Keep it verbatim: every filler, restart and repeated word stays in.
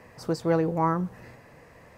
It was really warm.